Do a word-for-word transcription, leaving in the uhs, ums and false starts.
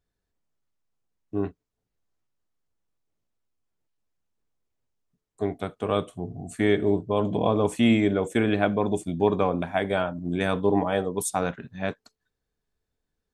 مم. كونتاكتورات، وفي وبرضه اه لو في لو في ريليهات برضه في البوردة ولا حاجة ليها دور معين، نبص على الريليهات.